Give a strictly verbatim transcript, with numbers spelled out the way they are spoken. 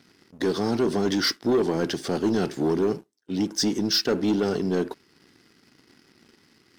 Gerade weil die Spurweite verringert wurde, liegt sie instabiler in der